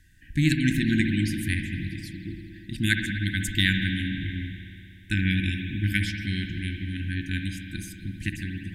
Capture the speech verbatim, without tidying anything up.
Ich bin jetzt auch nicht immer der größte Fan von das zugeben. Ich mag es immer ganz gern, wenn man äh, da überrascht wird oder wenn man halt da nicht das komplette